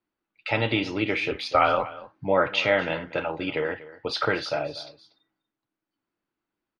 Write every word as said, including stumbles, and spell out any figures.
Kennedy's leadership style, more a chairman than a leader, was criticized.